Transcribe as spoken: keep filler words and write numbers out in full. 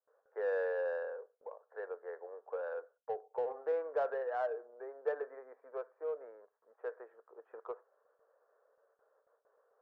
che boh, credo che comunque po- convenga de- in delle situazioni, in certe circostanze